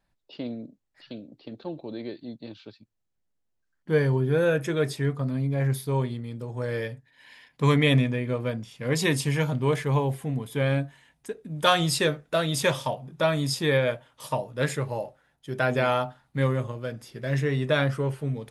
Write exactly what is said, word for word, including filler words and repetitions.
挺挺挺痛苦的一个一件事情。对，我觉得这个其实可能应该是所有移民都会都会面临的一个问题，而且其实很多时候，父母虽然在当一切当一切好当一切好的时候，就大嗯家没有任何问题，但是一旦说父母